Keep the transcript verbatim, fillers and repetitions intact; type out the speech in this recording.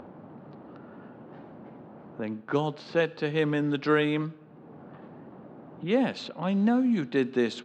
Then God said to him in the dream, "Yes, I know you did this